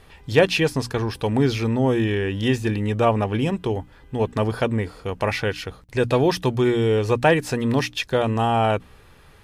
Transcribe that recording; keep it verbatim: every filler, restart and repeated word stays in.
Я честно скажу, что мы с женой ездили недавно в Ленту, ну вот на выходных прошедших, для того, чтобы затариться немножечко на